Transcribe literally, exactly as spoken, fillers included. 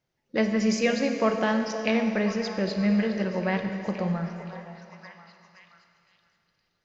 Les decisions importants eren preses pels membres del govern otomà.